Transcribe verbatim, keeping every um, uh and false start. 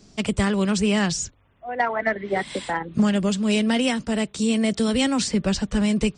¿Qué tal? Buenos días. Hola, buenos días, ¿qué tal? Bueno, pues muy bien, María, para quien todavía no sepa exactamente